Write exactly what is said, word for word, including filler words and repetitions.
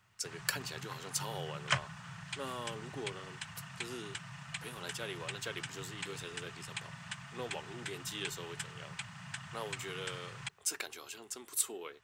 整个看起来就好像超好玩的嘛。那如果呢，就是朋友来家里玩，那家里不就是一堆赛车在地上跑？那网络联机的时候会怎样？那我觉得这感觉好像真不错哎。